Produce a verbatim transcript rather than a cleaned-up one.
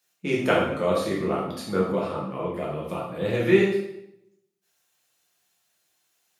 i dangos i blant mewn gwahanol ganolfannau hefyd.